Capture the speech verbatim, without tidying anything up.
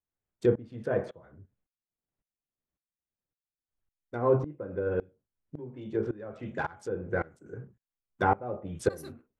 就必须再传。然后基本的目的就是要去打阵这样子，打到敌阵。